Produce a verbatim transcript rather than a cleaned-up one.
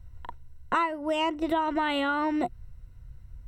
I landed on my own